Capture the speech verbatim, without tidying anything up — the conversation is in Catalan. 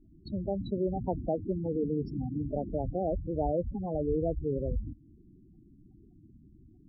són tan sovint afectats d'immobilisme, mentre que aquests obeeixen a la llei del progrés.